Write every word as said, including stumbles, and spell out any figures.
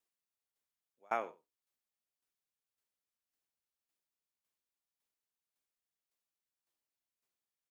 Wow.